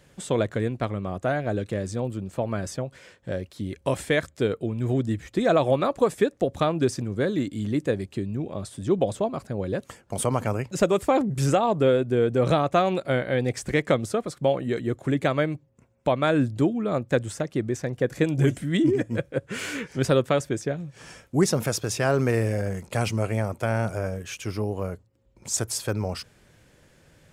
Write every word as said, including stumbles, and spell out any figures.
sur la colline parlementaire à l'occasion d'une formation euh, qui est offerte aux nouveaux députés. Alors, on en profite pour prendre de ses nouvelles et il est avec nous en studio. Bonsoir, Martin Ouellette. Bonsoir, Marc-André. Ça doit te faire bizarre de, de, de rentendre un, un extrait comme ça parce que, bon, il a, il a coulé quand même pas mal d'eau là, entre Tadoussac et Baie-Sainte-Catherine depuis. Mais ça doit te faire spécial. Oui, ça me fait spécial, mais euh, quand je me réentends, euh, je suis toujours euh, satisfait de mon choix.